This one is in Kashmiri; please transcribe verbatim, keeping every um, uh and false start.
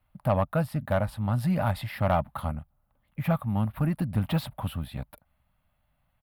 توقع زِ گرس منزٕے آسہِ شراب خانہٕ، یہِ چھُ اکھ منفرد تہٕ دلچسپ خصوصیت۔